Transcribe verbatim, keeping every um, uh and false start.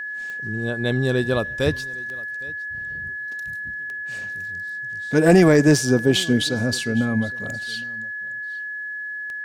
Neměli dělat teď. But anyway, this is a Vishnu Sahasranama class.